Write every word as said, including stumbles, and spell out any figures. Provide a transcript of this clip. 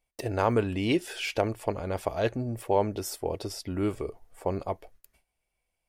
Der Name Lev stammt von einer veralteten Form des Wortes Löwe, von ab.